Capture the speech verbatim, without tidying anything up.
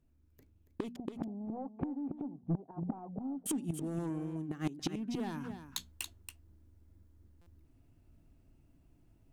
Ètò ìwọ̀n kéré jù ní apá gúúsù ìwọ̀ oòrùn Nàìjíríà.